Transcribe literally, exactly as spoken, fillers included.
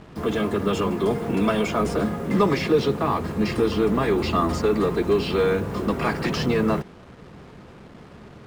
Niespodziankę dla rządu. Mają szansę? No myślę, że tak. Myślę, że mają szansę, dlatego że no praktycznie na